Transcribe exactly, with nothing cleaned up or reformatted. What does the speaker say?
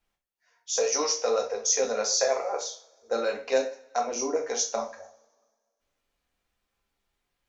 S'ajusta la tensió de les cerres de l'arquet a mesura que es toca.